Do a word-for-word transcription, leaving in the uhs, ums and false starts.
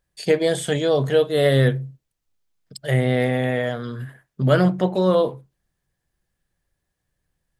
¿Qué pienso yo? Creo que, eh, bueno, un poco